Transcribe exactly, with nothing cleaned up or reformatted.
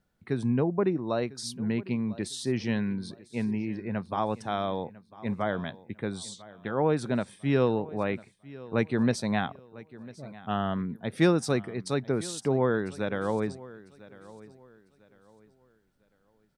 because nobody likes nobody making likes decisions, decisions in these in a volatile, in a volatile environment, because environment. You're always going to feel like feel like you're missing out. Like you're missing out. Um, I feel it's like it's like those stores that are always